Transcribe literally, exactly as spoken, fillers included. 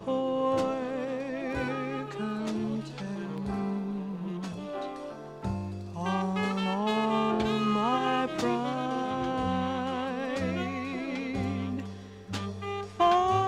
or contempt on all my pride.